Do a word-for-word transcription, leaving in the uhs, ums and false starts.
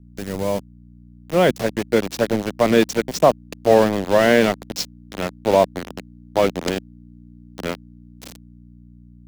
Thinking, well, it only take me thirty seconds if I need to. If it starts pouring with rain, I can just, you know, pull up and close the lid. You know.